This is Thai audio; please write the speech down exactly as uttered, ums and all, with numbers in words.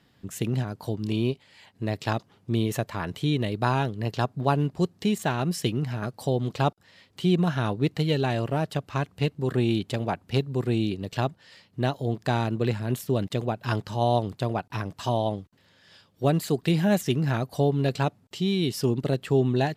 สิงหาคมนี้นะครับมีสถานที่ไหนบ้างนะครับวันพุธที่สามสิงหาคมครับที่มหาวิทยาลัยราชภัฏเพชรบุรีจังหวัดเพชรบุรีนะครับณองค์การบริหารส่วนจังหวัดอ่างทองจังหวัดอ่างทองวันศุกร์ที่ห้าสิงหาคมนะครับที่ศูนย์ประชุมและ